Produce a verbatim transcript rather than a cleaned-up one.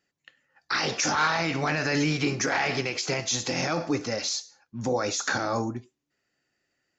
I tried one of the leading Dragon extensions to help with this voice code.